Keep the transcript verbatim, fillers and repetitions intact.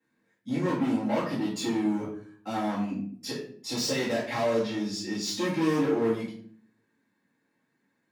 You are being marketed to, um, to to say that college is is stupid or you